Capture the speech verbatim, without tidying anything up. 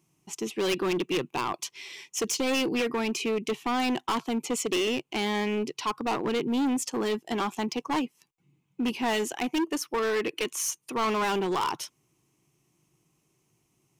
is really going to be about. So today we are going to define authenticity and talk about what it means to live an authentic life, because I think this word gets thrown around a lot.